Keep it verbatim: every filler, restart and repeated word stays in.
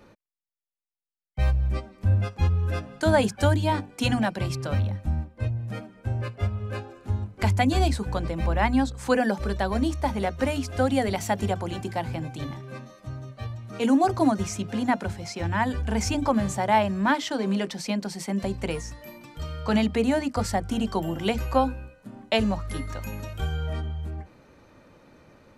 Toda historia tiene una prehistoria. Castañeda y sus contemporáneos fueron los protagonistas de la prehistoria de la sátira política argentina. El humor como disciplina profesional recién comenzará en mayo de mil ochocientos sesenta y tres, con el periódico satírico burlesco El Mosquito.